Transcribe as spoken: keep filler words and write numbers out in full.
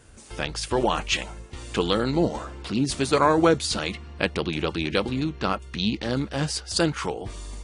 Thanks for watching. To learn more, please visit our website at w w w dot b m s central